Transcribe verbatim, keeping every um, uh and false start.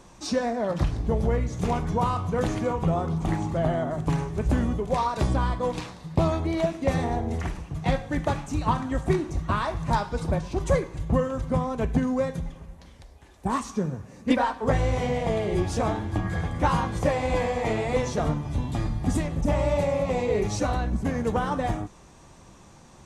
Share, don't waste one drop, there's still none to spare. Let's do the water cycle, boogie again. Everybody on your feet, I have a special treat. We're gonna do it faster. Evaporation, condensation, precipitation, spin around and